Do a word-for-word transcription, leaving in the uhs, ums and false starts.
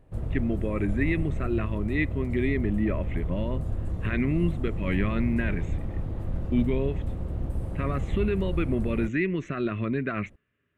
که مبارزه مسلحانه کنگره ملی آفریقا هنوز به پایان نرسیده. او گفت توسل ما به مبارزه مسلحانه در